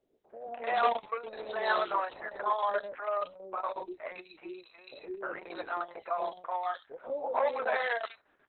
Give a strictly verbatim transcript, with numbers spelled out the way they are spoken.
Hell, moving sound on your car, truck, boat, A T V, or even on your golf cart. Over there,